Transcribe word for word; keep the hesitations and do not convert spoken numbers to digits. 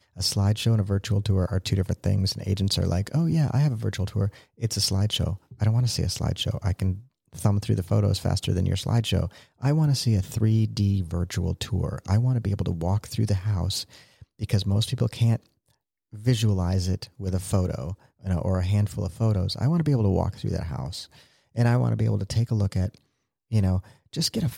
A slideshow and a virtual tour are two different things. And agents are like, oh yeah, I have a virtual tour. It's a slideshow. I don't want to see a slideshow. I can thumb through the photos faster than your slideshow. I want to see a three D virtual tour. I want to be able to walk through the house because most people can't visualize it with a photo, you know, or a handful of photos. I want to be able to walk through that house, and I want to be able to take a look at, you know, just get a